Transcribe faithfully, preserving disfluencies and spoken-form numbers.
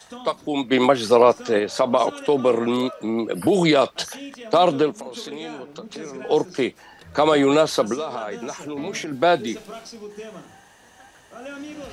تقوم بمجزرة سبعة أكتوبر بغية طرد الفلسطينيين والتطهير الأوروبي كما يناسب لها. نحن مش البادي.